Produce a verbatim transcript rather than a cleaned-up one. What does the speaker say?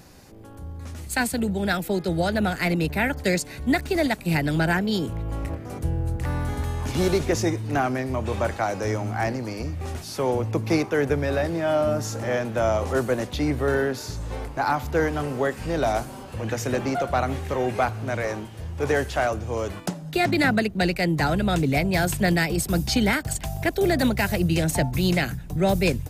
Sasalubong na ang photo wall ng mga anime characters na kinalakihan ng marami. Hilig kasi namin mababarkada yung anime. So, to cater the millennials and uh, urban achievers na after ng work nila, punta sila dito parang throwback na rin to their childhood. Kaya binabalik-balikan daw ng mga millennials na nais mag-chillax, katulad ng magkakaibigang Sabrina, Robin,